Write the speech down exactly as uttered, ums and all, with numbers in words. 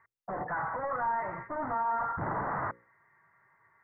Coca-Cola en suma.